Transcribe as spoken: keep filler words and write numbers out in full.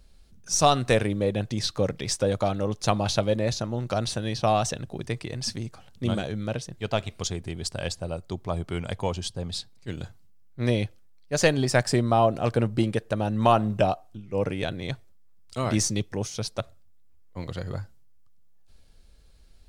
Santeri meidän Discordista, joka on ollut samassa veneessä mun kanssa, niin saa sen kuitenkin ensi viikolla. Niin no, mä ymmärsin. Jotakin positiivista edes täällä tuplahypyn ekosysteemissä. Kyllä. Niin. Ja sen lisäksi mä oon alkanut binkettämään Mandaloriania Disney Plusasta. Onko se hyvä?